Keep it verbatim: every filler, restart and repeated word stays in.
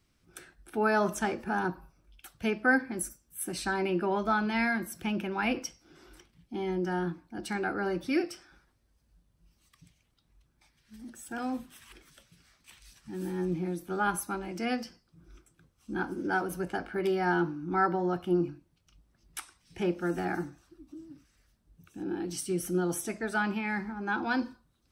foil type uh, paper. It's, it's a shiny gold on there. It's pink and white. And uh, that turned out really cute. Like so. And then here's the last one I did. That, that was with that pretty uh, marble looking paper there. And I just used some little stickers on here on that one.